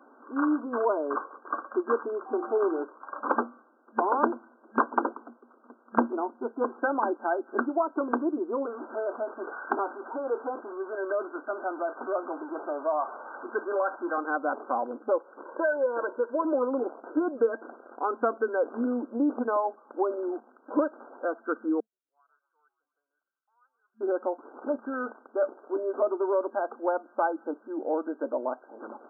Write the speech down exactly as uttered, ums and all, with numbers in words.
easy way to get these containers on, you know, just get semi-tight. If you watch so many videos, you only pay attention. Now, if you pay attention, you're going to notice that sometimes I struggle to get those off. Because you're lucky you don't have that problem. So, there you have it. Just one more little tidbit on something that you need to know when you put extra fuel in your vehicle. Make sure that when you go to the Rotopax website that you ordered it electric.